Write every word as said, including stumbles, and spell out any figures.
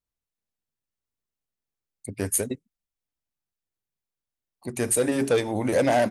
كنت هتسالي كنت هتسالي ايه؟ طيب قولي، انا